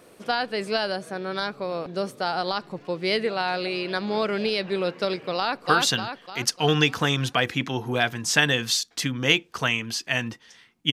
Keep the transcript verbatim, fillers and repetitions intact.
Rezultata izgleda da sam onako dosta lako pobjedila, ali na moru nije bilo toliko lako. Person, it's only claims by people who have incentives to make claims, and